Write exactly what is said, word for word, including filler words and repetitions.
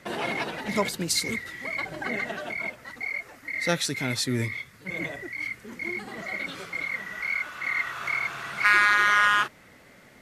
It helps me sleep. It's actually kind of soothing.